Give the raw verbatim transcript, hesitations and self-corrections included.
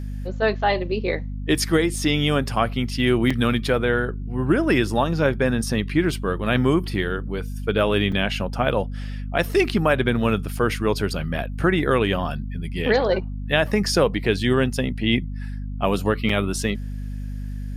I'm so excited to be here. It's great seeing you and talking to you. We've known each other really as long as I've been in Saint Petersburg. When I moved here with Fidelity National Title, I think you might have been one of the first realtors I met pretty early on in the gig. Really? Yeah, I think so, because you were in Saint Pete. I was working out of the Saint